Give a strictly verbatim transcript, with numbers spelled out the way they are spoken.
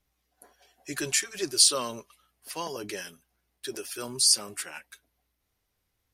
He contributed the song "Fall Again" to the film's soundtrack.